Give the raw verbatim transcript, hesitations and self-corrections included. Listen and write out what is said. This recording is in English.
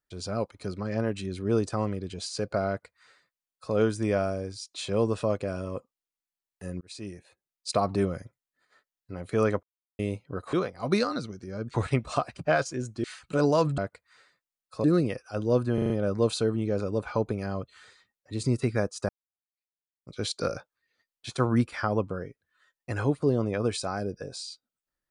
just out because my energy is really telling me to just sit back, close the eyes, chill the fuck out, and receive. Stop doing. And I feel like a recording. I'll be honest with you. I'm recording podcasts is doing, but I love doing it. I love doing it. I love serving you guys. I love helping out. I just need to take that step, just uh, just to recalibrate, and hopefully on the other side of this,